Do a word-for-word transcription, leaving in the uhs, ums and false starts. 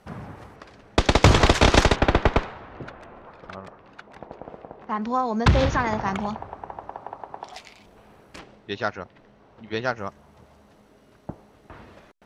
反坡，我们飞上来的反坡。别下车，你别下车。